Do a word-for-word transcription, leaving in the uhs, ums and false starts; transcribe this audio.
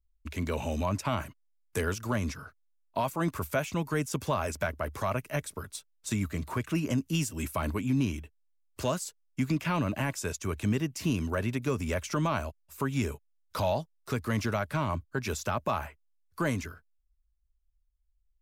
can go home on time. There's Grainger, offering professional-grade supplies backed by product experts so you can quickly and easily find what you need. Plus, you can count on access to a committed team ready to go the extra mile for you. Call, click Grainger dot com, or just stop by. Grainger,